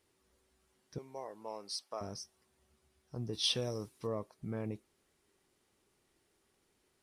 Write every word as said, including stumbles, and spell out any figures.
The more months passed, and the child broke many